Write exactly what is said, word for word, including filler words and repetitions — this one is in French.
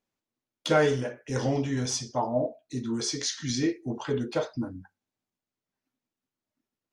Kyle est rendu à ses parents et doit s'excuser auprès de Cartman.